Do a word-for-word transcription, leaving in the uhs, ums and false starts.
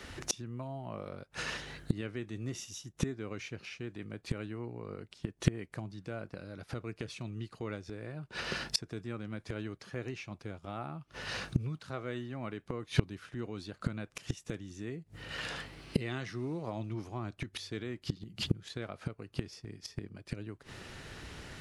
Effectivement, euh, il y avait des nécessités de rechercher des matériaux euh, qui étaient candidats à la fabrication de micro-lasers, c'est-à-dire des matériaux très riches en terres rares. Nous travaillions à l'époque sur des fluorozirconates cristallisés. Et un jour, en ouvrant un tube scellé qui, qui nous sert à fabriquer ces, ces matériaux